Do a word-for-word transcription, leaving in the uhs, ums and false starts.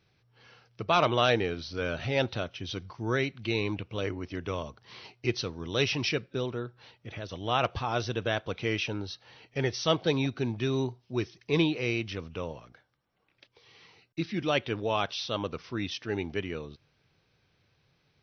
The bottom line is the hand touch is a great game to play with your dog. It's a relationship builder. It has a lot of positive applications, and it's something you can do with any age of dog. If you'd like to watch some of the free streaming videos,